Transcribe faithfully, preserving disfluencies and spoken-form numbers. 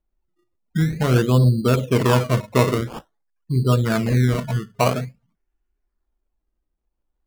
Hijo de don Humberto Rojas Torres y doña Amelia Alfaro.